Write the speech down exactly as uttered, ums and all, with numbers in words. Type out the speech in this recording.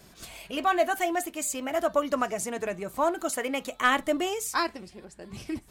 Λοιπόν, εδώ θα είμαστε και σήμερα, το απόλυτο μαγκαζίνο του ραδιοφώνου. Κωνσταντίνα και Άρτεμις. Άρτεμις και Κωνσταντίνα.